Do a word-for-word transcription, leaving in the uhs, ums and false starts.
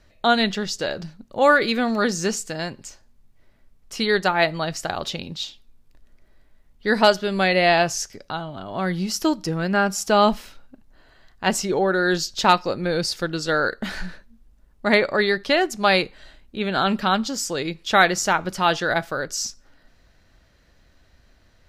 uninterested or even resistant to your diet and lifestyle change. Your husband might ask, I don't know, are you still doing that stuff? As he orders chocolate mousse for dessert, right? Or your kids might even unconsciously try to sabotage your efforts.